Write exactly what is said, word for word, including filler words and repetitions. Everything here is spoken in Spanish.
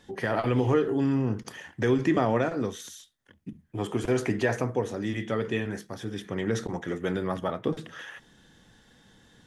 Que a, a lo mejor un, de última hora los, los cruceros que ya están por salir y todavía tienen espacios disponibles como que los venden más baratos.